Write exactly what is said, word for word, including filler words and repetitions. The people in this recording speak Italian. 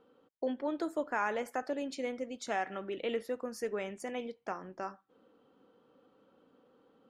Un punto focale è stato l'incidente di Chernobyl e le sue conseguenze negli ottanta.